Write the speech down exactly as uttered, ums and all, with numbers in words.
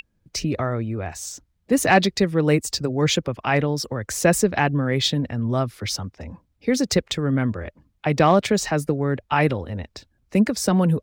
T R O U S. This adjective relates to the worship of idols or excessive admiration and love for something. Here's a tip to remember it. Idolatrous has the word idol in it. Think of someone who